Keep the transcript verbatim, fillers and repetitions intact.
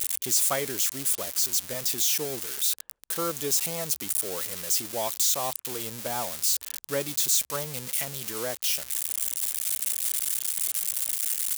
His fighter's reflexes bent his shoulders, curved his hands before him as he walked softly in balance, ready to spring in any direction.